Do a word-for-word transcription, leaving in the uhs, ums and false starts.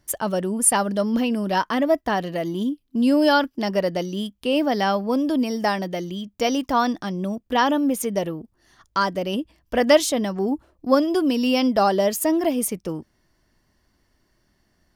ಅವರು ಸಾವಿರದ ಒಂಬೈನೂರ ಅರವತ್ತಾರರಲ್ಲಿ ನ್ಯೂಯಾರ್ಕ್ ನಗರದಲ್ಲಿ ಕೇವಲ ಒಂದು ನಿಲ್ದಾಣದಲ್ಲಿ ಟೆಲಿಥಾನ್ ಅನ್ನು ಪ್ರಾರಂಭಿಸಿದರು, ಆದರೆ ಪ್ರದರ್ಶನವು ಒಂದು ಮಿಲಿಯನ್ ಡಾಲರ್ ಸಂಗ್ರಹಿಸಿತು.